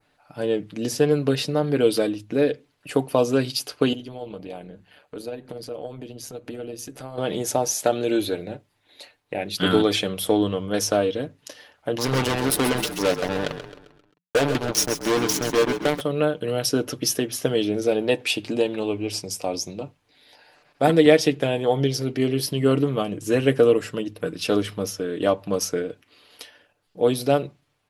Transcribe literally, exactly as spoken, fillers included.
Hani lisenin başından beri özellikle çok fazla hiç tıpa ilgim olmadı yani. Özellikle mesela on birinci sınıf biyolojisi tamamen insan sistemleri üzerine. Yani işte Evet. dolaşım, solunum vesaire. Hani bizim hocamız da söylemişti zaten. Hani on birinci sınıf biyolojisini gördükten sonra üniversitede tıp isteyip istemeyeceğiniz hani net bir şekilde emin olabilirsiniz tarzında. Ben de gerçekten hani on birinci sınıf biyolojisini gördüm ve hani zerre kadar hoşuma gitmedi. Çalışması, yapması. O yüzden